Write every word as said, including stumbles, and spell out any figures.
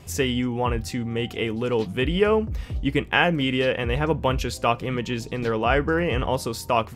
say you wanted to make a little video, you can add media, and they have a bunch of stock images in their library and also stock